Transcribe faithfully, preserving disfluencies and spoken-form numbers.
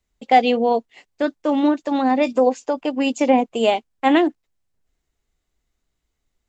करी वो, तो तुम और तुम्हारे दोस्तों के बीच रहती है है ना।